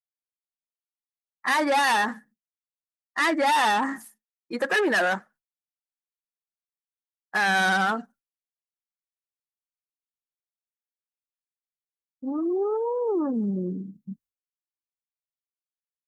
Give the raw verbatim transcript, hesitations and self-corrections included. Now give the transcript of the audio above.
Ah, ya. Ah, ya. ¿Y está terminado? Ah. Mm.